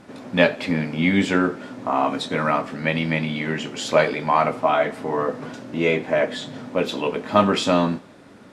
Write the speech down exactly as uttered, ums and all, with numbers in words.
Neptune user. Um, it's been around for many, many years. It was slightly modified for the Apex, but it's a little bit cumbersome.